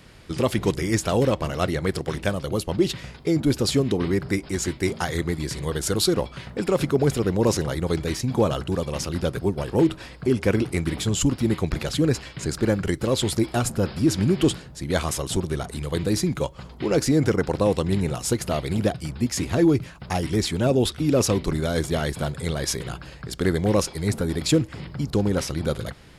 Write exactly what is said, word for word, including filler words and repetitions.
El tráfico de esta hora para el área metropolitana de West Palm Beach en tu estación W T S T A M diecinueve cero cero. El tráfico muestra demoras en la I noventa y cinco a la altura de la salida de Worldwide Road. El carril en dirección sur tiene complicaciones. Se esperan retrasos de hasta diez minutos si viajas al sur de la I noventa y cinco. Un accidente reportado también en la Sexta Avenida y Dixie Highway. Hay lesionados y las autoridades ya están en la escena. Espere demoras en esta dirección y tome la salida de la